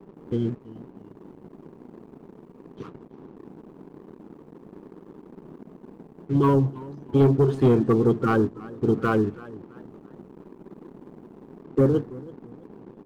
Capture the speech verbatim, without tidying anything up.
Sí, sí, no, cien por ciento brutal, brutal. Pero